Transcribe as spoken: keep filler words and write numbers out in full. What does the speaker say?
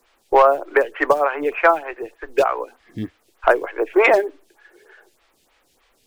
وباعتبارها هي شاهدة في الدعوة. هاي وحدة. اثنين،